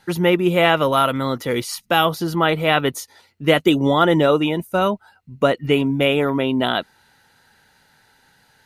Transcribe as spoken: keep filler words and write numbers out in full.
maybe have, a lot of military spouses might have. It's that they want to know the info, but they may or may not